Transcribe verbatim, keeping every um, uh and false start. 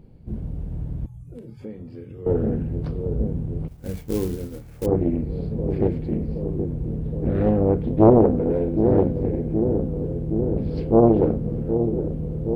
Things that were, I suppose, in the forties, fifties. I don't know what to do with it. I suppose